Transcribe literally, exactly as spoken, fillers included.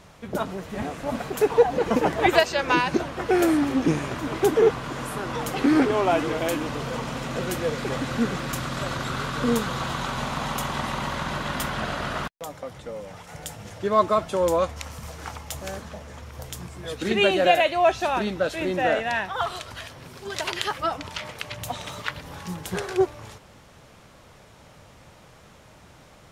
Fizesse más! Jól látja a helyzetet. Ez a gyerek. Van kapcsolva. Ki van kapcsolva? Sprint, gyere gyorsan! Sprintbe, sprintbe! Hú, de lábam!